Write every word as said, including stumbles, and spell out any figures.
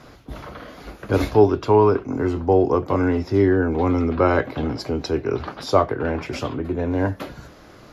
Got to pull the toilet, and there's a bolt up underneath here and one in the back, and it's going to take a socket wrench or something to get in there.